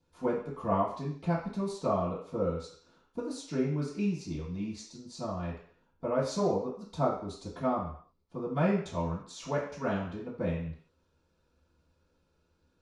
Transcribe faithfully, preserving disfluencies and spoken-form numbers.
went the craft in capital style at first, for the stream was easy on the eastern side, but I saw that the tug was to come, for the main torrent swept round in a bend.